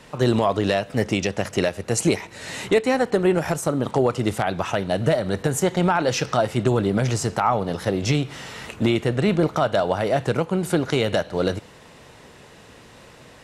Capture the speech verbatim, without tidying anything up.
بعض المعضلات نتيجة اختلاف التسليح. يأتي هذا التمرين حرصا من قوة دفاع البحرين الدائم للتنسيق مع الأشقاء في دول مجلس التعاون الخليجي لتدريب القادة وهيئات الركن في القيادات، والذي